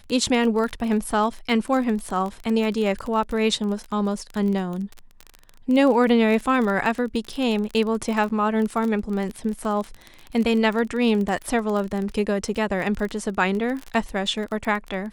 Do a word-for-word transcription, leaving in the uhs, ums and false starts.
Each man worked by himself and for himself, and the idea of cooperation was almost unknown. No ordinary farmer ever became able to have modern farm implements himself, and they never dreamed that several of them could go together and purchase a binder, a thresher, or tractor.